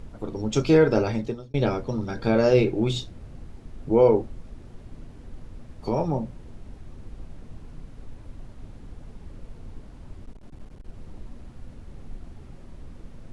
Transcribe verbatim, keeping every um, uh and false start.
Me acuerdo mucho que de verdad la gente nos miraba con una cara de, uy, wow, ¿cómo?